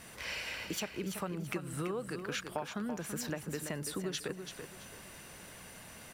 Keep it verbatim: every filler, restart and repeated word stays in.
Ich habe eben ich hab von, von Gewürge, Gewürge gesprochen. gesprochen. Das ist vielleicht ein bisschen zugespitzt.